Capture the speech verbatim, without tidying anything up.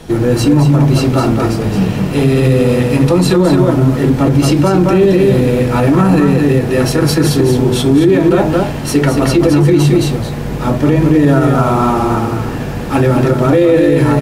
Le decimos participantes. Eh, entonces, bueno, el participante, eh, además de, de hacerse su, su vivienda, se capacita en oficios, aprende a, a levantar paredes, a